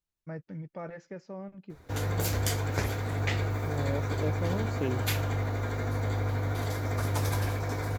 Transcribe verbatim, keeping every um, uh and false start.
Mas me parece que é só ano que É, essa, essa eu não sei.